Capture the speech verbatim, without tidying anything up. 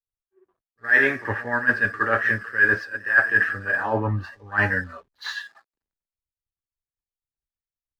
Writing, performance, and production credits adapted from the album's liner notes.